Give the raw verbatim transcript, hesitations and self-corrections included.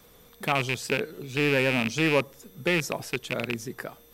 kaže se, žive jedan život bez osjećaja rizika.